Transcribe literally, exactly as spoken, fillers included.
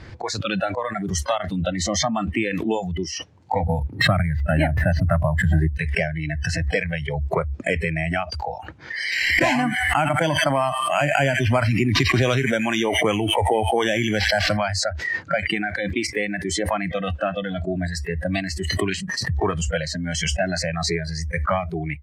kun se todetaan koronavirustartunta, niin se on saman tien luovutus koko sarjasta. Ja tässä tapauksessa sitten käy niin, että se terve joukkue etenee jatkoon. Tämä on aika pelottava ajatus, varsinkin nyt kun siellä on hirveän moni joukkue, Lukko, K K ja Ilves tässä vaiheessa. Kaikkien aikojen pisteennätys ja fanit odottaa todella kuumeisesti, että menestystä tulisi pudotuspeleissä myös, jos tällaiseen asiaan se sitten kaatuu. Niin